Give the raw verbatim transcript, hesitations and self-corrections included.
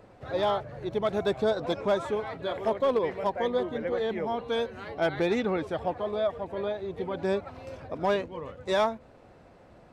এয়া ইতিমধ্যে দেখুৱাইছোঁ যে সকলো সকলোৱে কিন্তু এই মুহূৰ্তে বেৰি ধৰিছে সকলোৱে সকলোৱে ইতিমধ্যে মই এয়া